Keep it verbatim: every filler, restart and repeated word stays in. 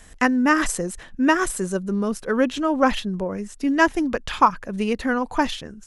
And masses, masses of the most original Russian boys do nothing but talk of the eternal questions.